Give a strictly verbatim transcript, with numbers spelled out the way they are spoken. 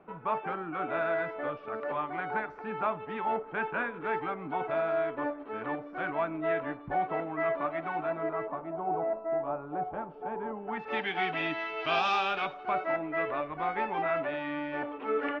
Bat que le lest, chaque soir l'exercice d'aviron était réglementaire. Et l'on s'éloignait du ponton, la faridondaine, la faridondon, pour aller chercher du whisky biribi. Pas la façon de barbarie, mon ami.